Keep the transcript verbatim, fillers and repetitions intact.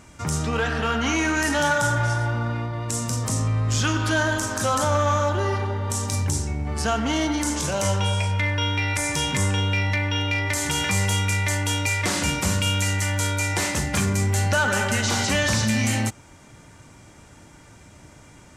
które chroniły nas. Żółte kolory zamienił czas. Dalekie ścieżki